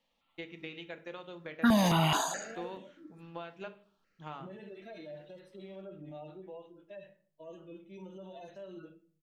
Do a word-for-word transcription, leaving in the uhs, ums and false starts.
है कि डेली करते रहो तो बेटर रहेगा। तो मतलब हाँ। मैंने देखा है यार चेस के लिए मतलब दिमाग भी बहुत लगता है, और बल्कि मतलब ऐसा